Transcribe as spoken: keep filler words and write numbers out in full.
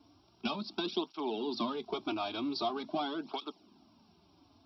No special tools or equipment items are required for the